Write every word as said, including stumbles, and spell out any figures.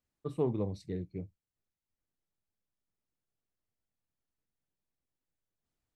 sorgulaması gerekiyor.